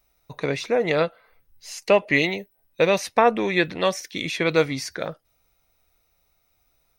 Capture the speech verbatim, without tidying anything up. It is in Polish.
określenia stopień rozpadu jednostki i środowiska.